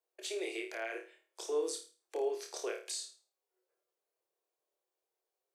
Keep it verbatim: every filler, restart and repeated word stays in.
Touching the heat pad, close both clips.